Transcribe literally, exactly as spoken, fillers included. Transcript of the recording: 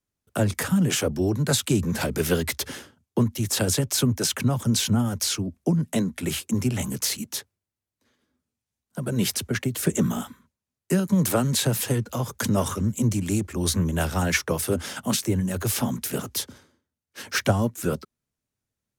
Alkalischer Boden das Gegenteil bewirkt und die Zersetzung des Knochens nahezu unendlich in die Länge zieht. Aber nichts besteht für immer. Irgendwann zerfällt auch Knochen in die leblosen Mineralstoffe, aus denen er geformt wird. Staub wird